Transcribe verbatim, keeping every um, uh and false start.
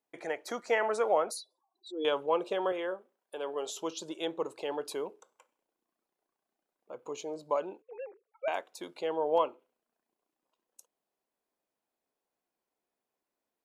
We connect two cameras at once. So we have one camera here, and then we're going to switch to the input of camera two by pushing this button. Back to camera one.